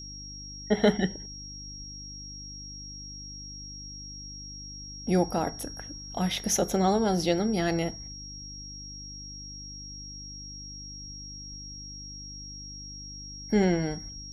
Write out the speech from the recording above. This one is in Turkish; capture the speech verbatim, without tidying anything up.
Yok artık. Aşkı satın alamaz canım yani. Hmm.